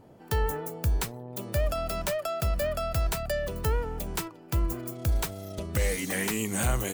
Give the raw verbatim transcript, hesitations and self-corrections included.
Bejnein hame